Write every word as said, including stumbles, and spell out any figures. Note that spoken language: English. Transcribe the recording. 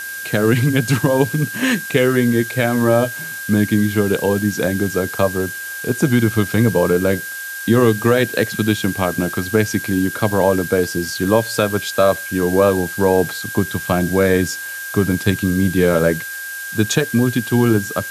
carrying a drone, carrying a camera, making sure that all these angles are covered. It's a beautiful thing about it. Like, you're a great expedition partner because basically you cover all the bases. You love savage stuff, you're well with ropes, good to find ways, good in taking media. Like, the Czech multi-tool is, I